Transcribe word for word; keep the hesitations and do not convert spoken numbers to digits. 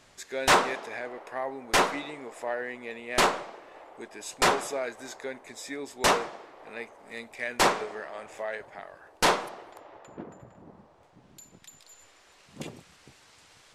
This gun is yet to have a problem with feeding or firing any ammo. With the small size, this gun conceals well and, and can deliver on firepower.